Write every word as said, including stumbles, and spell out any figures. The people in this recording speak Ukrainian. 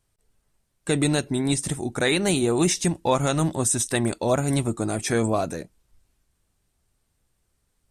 Кабінет Міністрів України є вищим органом у системі органів виконавчої влади.